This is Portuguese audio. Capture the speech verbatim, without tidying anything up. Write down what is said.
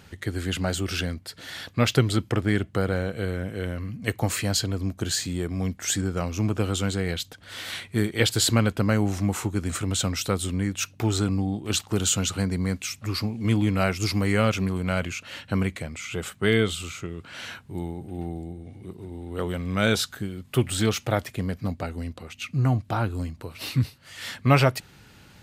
É cada vez mais urgente. Nós estamos a perder para a, a, a confiança na democracia muitos cidadãos. Uma das razões é esta. Esta semana também houve uma fuga de informação nos Estados Unidos que pôs a nu as declarações de rendimentos dos milionários, dos maiores milionários americanos. Jeff Bezos, o, o, o Elon Musk, todos eles praticamente não pagam impostos. Não pagam impostos. Nós já